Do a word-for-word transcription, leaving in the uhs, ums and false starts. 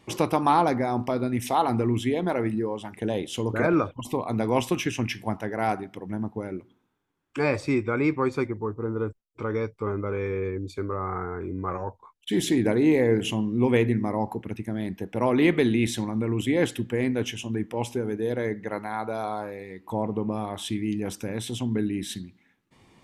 Sono stato a Malaga un paio d'anni fa, l'Andalusia è meravigliosa anche lei, solo che ad Bella. agosto, ad agosto ci sono cinquanta gradi, il problema è quello. Eh sì, da lì poi sai che puoi prendere il traghetto e andare, mi sembra, in Marocco. Sì, sì, da lì è- son- lo vedi il Marocco praticamente, però lì è bellissimo, l'Andalusia è stupenda, ci sono dei posti da vedere, Granada e Cordoba, Siviglia stessa, sono bellissimi.